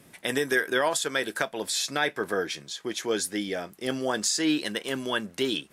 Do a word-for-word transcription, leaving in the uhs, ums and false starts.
And then they're, they're also made a couple of sniper versions, which was the uh, M one C and the M one D.